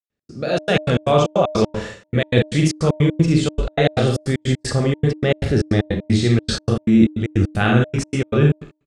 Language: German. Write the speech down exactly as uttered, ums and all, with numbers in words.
Dat is eigenlijk vast wel. Also, meine Schweizer Community ist schon, ja, also die Schweizer Community merkt das, die ist immer so ein bisschen Little Family, oder?